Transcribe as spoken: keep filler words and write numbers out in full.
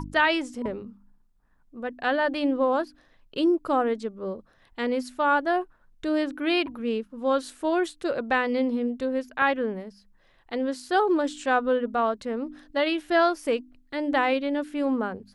chastised him. But Aladdin was incorrigible, and his father, to his great grief, was forced to abandon him to his idleness, and was so much troubled about him that he fell sick and died in a few months.